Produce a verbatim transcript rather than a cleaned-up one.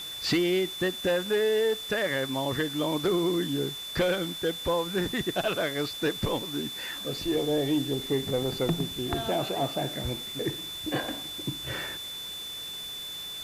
Si t'étais vite, t'aurais mangé de l'andouille. Comme t'es pas venu, elle a resté pendue. Aussi, il avait ri, je sais que j'avais ça coupé. Il était en cinquante.